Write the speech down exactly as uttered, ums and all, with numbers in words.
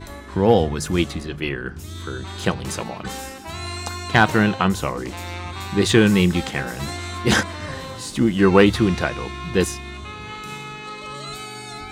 Parole was way too severe for killing someone. Catherine, I'm sorry. They should have named you Karen. You're way too entitled. This